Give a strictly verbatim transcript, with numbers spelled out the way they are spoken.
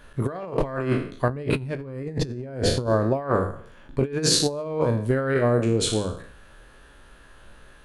The Grotto Party are making headway into the ice for our larder, but it is slow and very arduous work.